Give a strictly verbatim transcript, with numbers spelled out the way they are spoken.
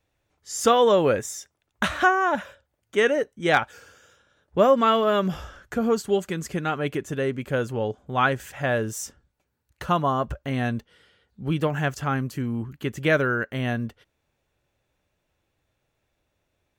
Soloists. Aha! Get it? Yeah. Well, my um, co-host Wolfkins cannot make it today because, well, life has come up and we don't have time to get together. And